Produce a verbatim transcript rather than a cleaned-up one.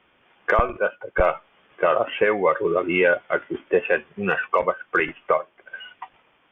Cal destacar que a la seua rodalia existeixen unes coves prehistòriques.